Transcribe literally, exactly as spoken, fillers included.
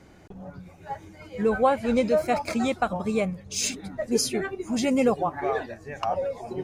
Le roi venait de faire crier par Brienne: — Chut, messieurs, vous gênez le roi.